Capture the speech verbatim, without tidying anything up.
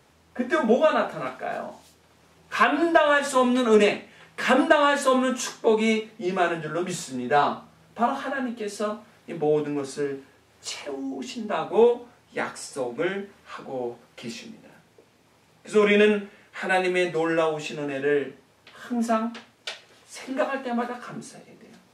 그때 뭐가 나타날까요? 감당할 수 없는 은혜, 감당할 수 없는 축복이 임하는 줄로 믿습니다. 바로 하나님께서 이 모든 것을 채우신다고 약속을 하고 계십니다. 그래서 우리는 하나님의 놀라우신 은혜를 항상 생각할 때마다 감사해야 돼요.